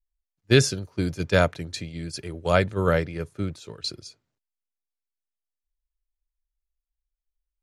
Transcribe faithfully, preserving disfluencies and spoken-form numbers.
This includes adapting to use a wide variety of food sources.